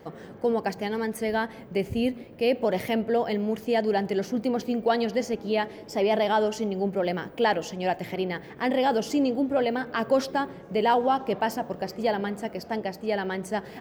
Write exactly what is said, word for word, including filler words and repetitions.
como Castellana-Manchega decir que, por ejemplo, en Murcia durante los últimos cinco años de sequía se había regado sin ningún problema. Claro, señora Tejerina, han regado sin ningún problema a costa del agua que pasa por Castilla-La Mancha, que está en Castilla-La Mancha,